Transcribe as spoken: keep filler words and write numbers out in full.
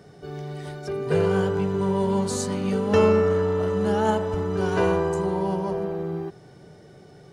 Sinabi mo sa iyong mga pangako